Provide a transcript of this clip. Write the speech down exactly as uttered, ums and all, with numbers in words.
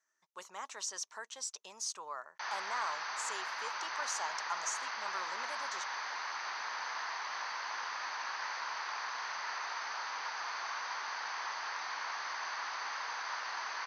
with mattresses purchased in-store. And now, save fifty percent on the Sleep Number limited edition.